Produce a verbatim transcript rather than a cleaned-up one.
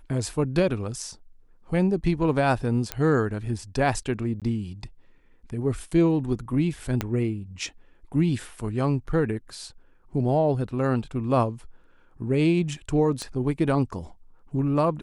As for Daedalus, when the people of Athens heard of his dastardly deed, they were filled with grief and rage, grief for young Perdix, whom all had learned to love, rage towards the wicked uncle, who loved